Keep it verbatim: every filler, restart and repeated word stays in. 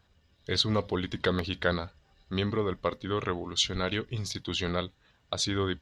Es una política mexicana, miembro del Partido Revolucionario Institucional, ha sido diputada